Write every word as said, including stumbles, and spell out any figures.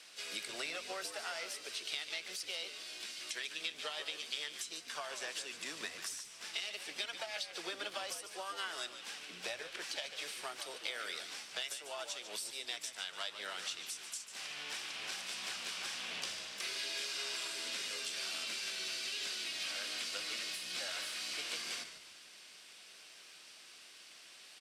You can lead a horse to ice, but you can't make him skate. Drinking and driving antique cars actually do mix. And if you're going to bash the women of Islip Long Island, you better protect your frontal area. Thanks for watching. We'll see you next time right here on Cheap Seats. Look at it.